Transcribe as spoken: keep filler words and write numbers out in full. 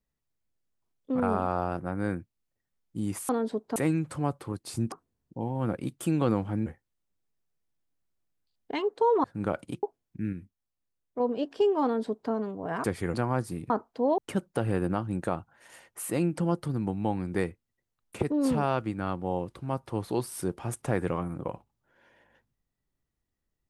응. 아, 나는 이 아, 난 좋다. 생토마토 진짜 어, 나 익힌 거는 환 생토마토? 그러니까 익 음, 그럼 익힌 거는 좋다는 거야? 진짜 싫어. 정하지. 토마토? 익혔다 해야 되나? 그러니까 생토마토는 못 먹는데 응. 케찹이나 뭐 토마토 소스, 파스타에 들어가는 거.